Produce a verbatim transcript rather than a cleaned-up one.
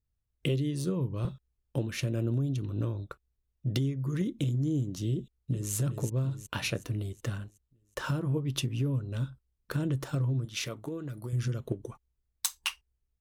Erizooba omushana ni mwingi munonga. Diguri enyingi niziza kuba ashatu n'etaano. Tihariho bicu byona kandi tihariho mugisha gwona gw'enjura kugwa.